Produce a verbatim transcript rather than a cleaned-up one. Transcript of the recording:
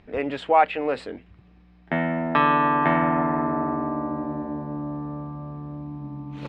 and just watch and listen.